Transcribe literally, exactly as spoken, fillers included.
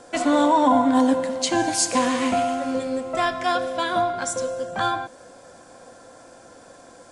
It's long, I look up to the sky, and in the dark I found I still could out.